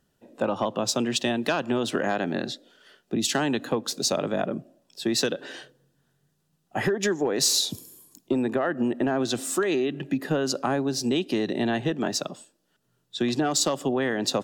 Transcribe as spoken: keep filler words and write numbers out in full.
that'll help us understand. God knows where Adam is, but he's trying to coax this out of Adam. So he said, I heard your voice in the garden, and I was afraid because I was naked and I hid myself. So he's now self-aware and self